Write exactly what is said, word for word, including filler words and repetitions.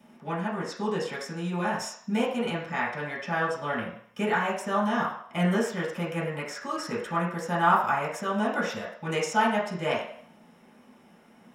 one hundred school districts in the U S Make an impact on your child's learning. Get I X L now. And listeners can get an exclusive twenty percent off I X L membership when they sign up today.